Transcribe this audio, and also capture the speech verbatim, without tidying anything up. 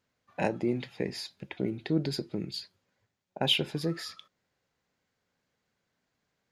At the interface between two disciplines, astrophysics